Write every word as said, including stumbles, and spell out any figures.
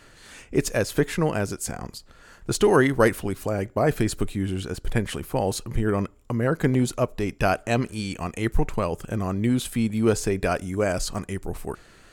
It's as fictional as it sounds. The story, rightfully flagged by Facebook users as potentially false, appeared on American News Update dot M E on April twelfth and on Newsfeed U S A dot U S on April fourteenth.